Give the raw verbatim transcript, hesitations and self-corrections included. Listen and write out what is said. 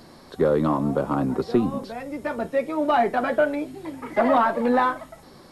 going on behind the scenes.